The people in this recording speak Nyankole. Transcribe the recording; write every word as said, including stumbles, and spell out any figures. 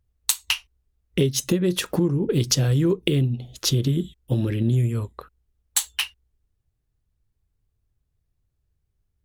Ekitebe kikuru ekya U N kiri omuri New York.